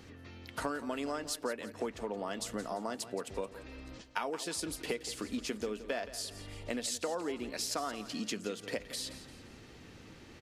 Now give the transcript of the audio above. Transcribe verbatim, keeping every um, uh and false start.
current money line, spread, and point total lines from an online sportsbook, our system's picks for each of those bets, and a star rating assigned to each of those picks.